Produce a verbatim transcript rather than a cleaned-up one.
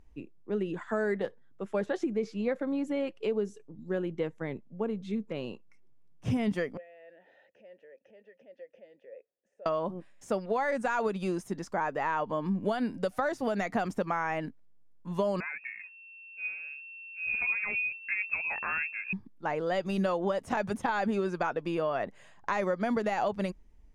really heard before, especially this year for music. It was really different. What did you think? Kendrick, man. Kendrick, Kendrick, Kendrick, Kendrick. So some words I would use to describe the album. One, the first one that comes to mind, vulnerable. Like, let me know what type of time he was about to be on. I remember that opening